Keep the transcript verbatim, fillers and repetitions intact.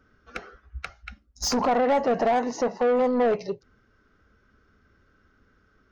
Su carrera teatral se fue viendo eclipsada.